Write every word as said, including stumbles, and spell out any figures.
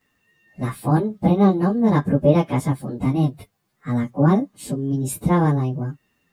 La font pren el nom de la propera casa Fontanet, a la qual subministrava l'aigua.